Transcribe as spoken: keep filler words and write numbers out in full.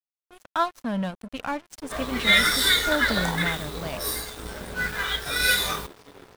Also note that the artist has given Joyce his full day in a matter of lace.